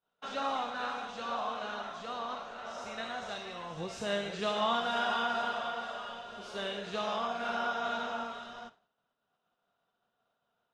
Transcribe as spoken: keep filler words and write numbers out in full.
جانم جانم جان سینه نزنی حسین جانم حسین جانم